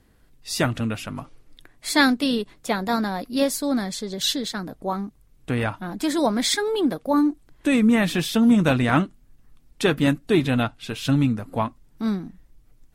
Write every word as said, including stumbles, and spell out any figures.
象征着什么？上帝讲到呢，耶稣呢是这世上的光。对呀，啊，就是我们生命的光。对面是生命的粮，这边对着呢是生命的光。嗯，